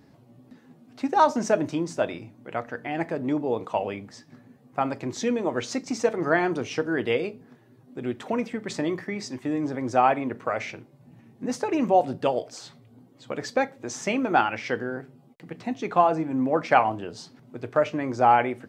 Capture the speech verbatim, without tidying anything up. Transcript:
A two thousand seventeen study by Doctor Annika Neubel and colleagues found that consuming over sixty-seven grams of sugar a day led to a twenty-three percent increase in feelings of anxiety and depression. And this study involved adults, so I'd expect that the same amount of sugar could potentially cause even more challenges with depression and anxiety for